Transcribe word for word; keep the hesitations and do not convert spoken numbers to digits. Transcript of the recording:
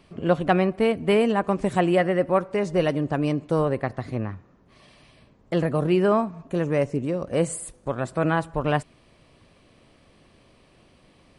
lógicamente, de la Concejalía de Deportes del Ayuntamiento de Cartagena. El recorrido, ¿qué les voy a decir yo? Es por las zonas, por las